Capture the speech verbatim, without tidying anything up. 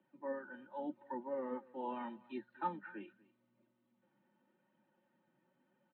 but an old proverb for his country.